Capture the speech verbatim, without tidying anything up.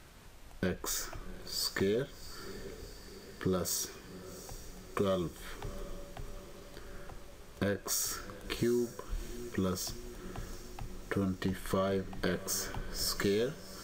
x square plus twelve x cube plus twenty-five x square